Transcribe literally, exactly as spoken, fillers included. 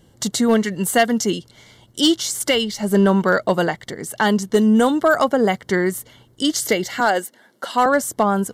to two hundred seventy. Each state has a number of electors, and the number of electors each state has corresponds